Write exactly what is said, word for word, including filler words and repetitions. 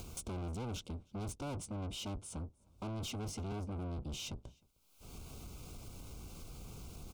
стали девушки, не стоит с ним общаться, он ничего серьезного не ищет.